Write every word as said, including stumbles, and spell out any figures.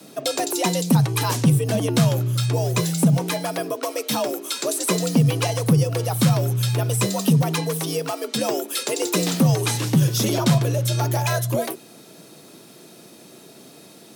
If you know, you know. Whoa, someone can remember when me cow. What's this when you mean that you're going with your flow? Now me say walking while you with fear, mommy blow. Anything goes. She a bubble little like an earthquake.